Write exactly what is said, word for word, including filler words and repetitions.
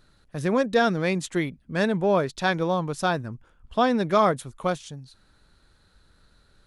As they went down the main street, men and boys tagged along beside them, plying the guards with questions.